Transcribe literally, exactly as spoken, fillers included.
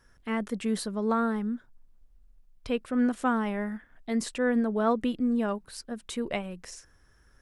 Add the juice of a lime. Take from the fire and stir in the well-beaten yolks of two eggs.